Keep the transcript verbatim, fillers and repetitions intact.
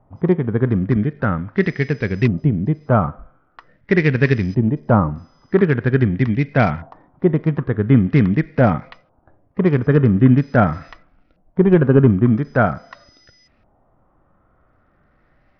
Kita kita taka dim dim ditam. Kita kita taka dim dim dita. Kita kita taka dim dim ditam. Kita kita taka dim dim dita. Kita kita taka dim dim dita. Kita kita taka dim dim dita. Kita kita taka dim dim dita.